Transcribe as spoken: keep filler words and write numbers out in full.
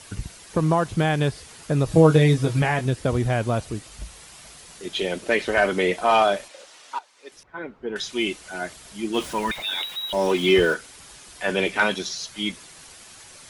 from March Madness and the four days of madness that we've had last week. Hey, Jim. Thanks for having me. Uh, it's kind of bittersweet. Uh, you look forward to all year, and then it kind of just speed